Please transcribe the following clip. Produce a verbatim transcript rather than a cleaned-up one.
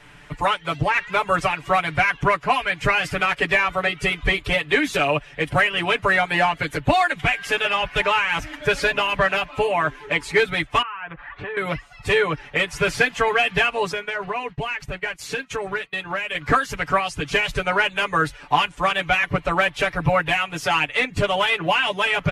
The front, the black numbers on front and back. Brooke Coleman tries to knock it down from eighteen feet. Can't do so. It's Braylee Winfrey on the offensive board and banks it in off the glass to send Auburn up four. Excuse me, five, two, two. It's the Central Red Devils in their road blacks. They've got Central written in red and cursive across the chest, and the red numbers on front and back with the red checkerboard down the side. Into the lane. Wild layup.